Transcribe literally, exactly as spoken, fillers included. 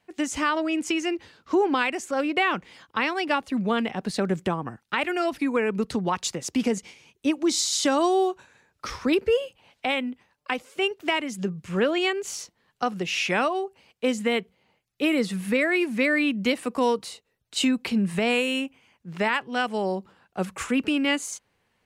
this Halloween season, who am I to slow you down? I only got through one episode of Dahmer. I don't know if you were able to watch this because it was so creepy. And I think that is the brilliance of the show, is that it is very, very difficult to convey that level of creepiness